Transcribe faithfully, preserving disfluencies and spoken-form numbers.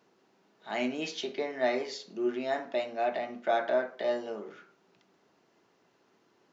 Hainanese Chicken Rice Durian Pengat and Prata Telur